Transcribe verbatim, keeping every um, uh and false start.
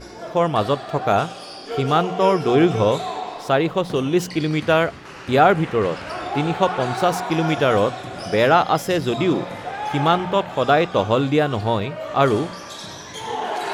দেশৰ মাজত থকা সীমান্তৰ দৈৰ্ঘ্য চাৰিশ চল্লিছ কিলোমিটাৰ, ইয়াৰ ভিতৰত তিনিশ পঞ্চাছ কিলোমিটাৰত বেৰা আছে যদিও সীমান্তত সদায় টহল দিয়া নহয় আৰু